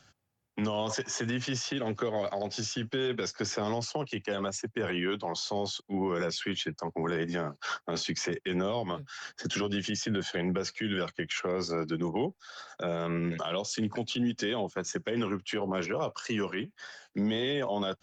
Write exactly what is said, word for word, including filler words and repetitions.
Non, c'est c'est difficile encore à anticiper parce que c'est un lancement qui est quand même assez périlleux dans le sens où euh, la Switch étant, comme vous l'avez dit, un, un succès énorme, Oui. c'est toujours difficile de faire une bascule vers quelque chose de nouveau. Euh, alors c'est une continuité en fait, c'est pas une rupture majeure a priori, mais on a